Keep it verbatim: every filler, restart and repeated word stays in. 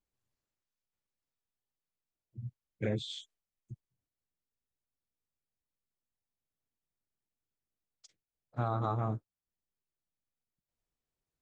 Fresh. हाँ हाँ हाँ।